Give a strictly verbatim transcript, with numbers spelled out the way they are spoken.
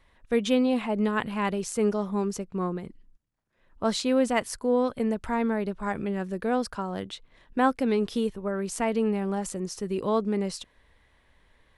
Virginia had not had a single homesick moment. While she was at school in the primary department of the girls' college, Malcolm and Keith were reciting their lessons to the old minister.